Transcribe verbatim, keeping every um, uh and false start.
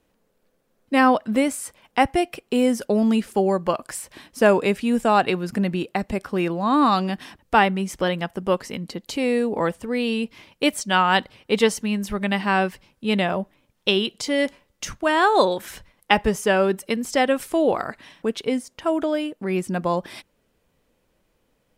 Now, this epic is only four books, so if you thought it was going to be epically long by me splitting up the books into two or three, it's not. It just means we're going to have, you know, eight to twelve episodes instead of four, which is totally reasonable.